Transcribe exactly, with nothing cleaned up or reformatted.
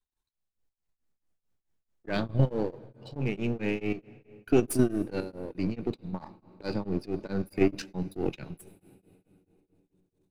然后后面因为各自的理念不同嘛，大张伟就单飞创作这样子。